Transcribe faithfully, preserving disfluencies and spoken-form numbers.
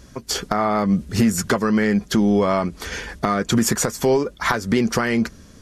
Um, his government to um, uh, to be successful has been trying